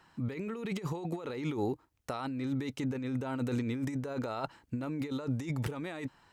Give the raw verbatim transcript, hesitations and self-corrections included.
ಬೆಂಗಳೂರಿಗೆ ಹೋಗುವ ರೈಲು ತಾನ್ ನಿಲ್ಬೇಕಿದ್ದ ನಿಲ್ದಾಣದಲ್ಲಿ ನಿಲ್ದಿದ್ದಾಗ ನಮ್ಗೆಲ್ಲ ದಿಗ್ಭ್ರಮೆ ಆಯ್ತು.